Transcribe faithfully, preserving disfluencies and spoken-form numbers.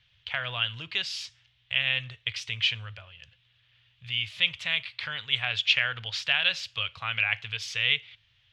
Caroline Lucas, and Extinction Rebellion. The think tank currently has charitable status, but climate activists say